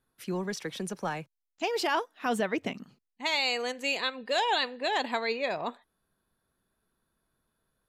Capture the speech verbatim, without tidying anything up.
Fuel restrictions apply. Hey, Michelle. How's everything? Hey, Lindsay. I'm good. I'm good. How are you?